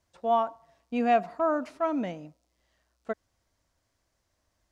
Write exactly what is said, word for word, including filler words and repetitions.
what you have heard from me.